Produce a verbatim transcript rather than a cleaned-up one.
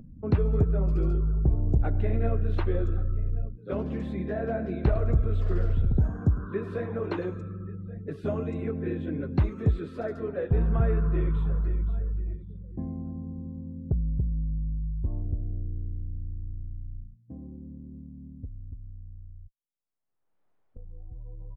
Don't do it, don't do it. I can't help this feeling. Don't you see that I need all the prescriptions? This ain't no living, it's only a vision. A deep vicious cycle that is my addiction.